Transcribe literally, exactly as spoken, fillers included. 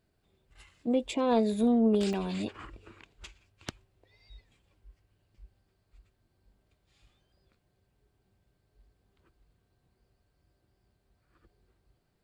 Let me try and zoom in on it.